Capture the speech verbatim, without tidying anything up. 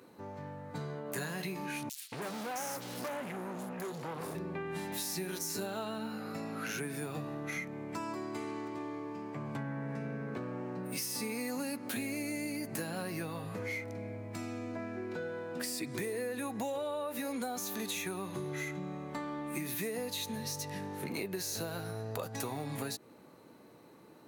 даришь для нас свою любовь, в сердцах живешь, и силы придаешь, к себе любовью нас влечешь, и вечность в небеса потом возьмешь.